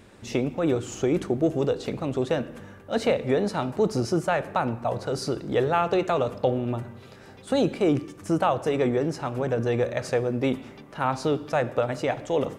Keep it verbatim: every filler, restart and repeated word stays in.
群会有水土不服的情况出现，而且原厂不只是在半岛测试，也拉队到了东嘛，所以可以知道这个原厂为了这个 X 七 D， 它是在马来西亚做了